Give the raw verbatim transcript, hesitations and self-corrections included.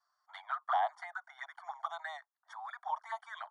നിങ്ങൾ പ്ലാൻ ചെയ്ത തീയതിക്ക് മുമ്പ് തന്നെ ജോലി പൂർത്തിയാക്കിയല്ലോ.